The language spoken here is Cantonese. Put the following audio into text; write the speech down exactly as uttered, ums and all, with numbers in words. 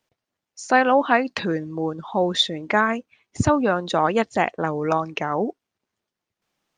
細佬喺屯門浩船街收養左一隻流浪狗